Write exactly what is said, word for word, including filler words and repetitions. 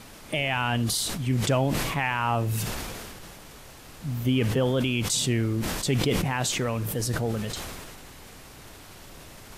and you don't have the ability to to get past your own physical limit.